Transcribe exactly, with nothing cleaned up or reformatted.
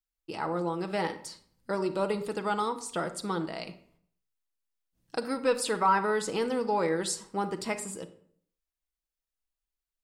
the hour-long event. Early voting for the runoff starts Monday. A group of survivors and their lawyers want the Texas